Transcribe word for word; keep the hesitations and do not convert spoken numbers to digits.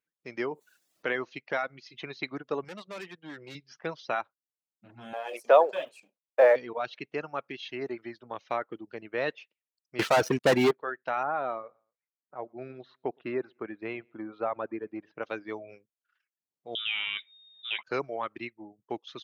entendeu? Pra eu ficar me sentindo seguro, pelo menos na hora de dormir e descansar. Uhum, então, é, eu acho que tendo uma peixeira em vez de uma faca ou de um canivete, me facilitaria cortar alguns coqueiros, por exemplo, e usar a madeira deles para fazer um, um uma cama, um abrigo um pouco